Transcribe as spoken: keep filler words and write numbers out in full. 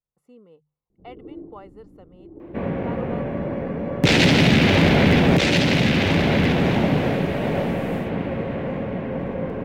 اسی میں Edwin Poyser سمیت